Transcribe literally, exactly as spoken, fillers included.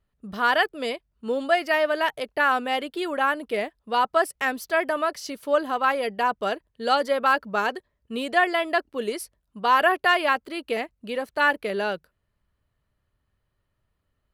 भारतमे मुम्बई जायवला एकटा अमेरिकी उड़ानकेँ वापस एम्स्टर्डमक शिफोल हवाई अड्डा पर लऽ जयबाक बाद नीदरलैंडक पुलिस बारहटा यात्रीकेँ गिरफ्तार कयलक।